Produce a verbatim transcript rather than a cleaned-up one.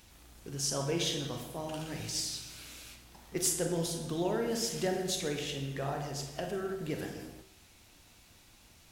for the salvation of a fallen race. It's the most glorious demonstration God has ever given.